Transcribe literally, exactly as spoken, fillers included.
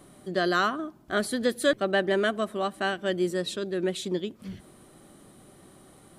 dollars. Ensuite de ça, probablement, il va falloir faire des achats de machinerie.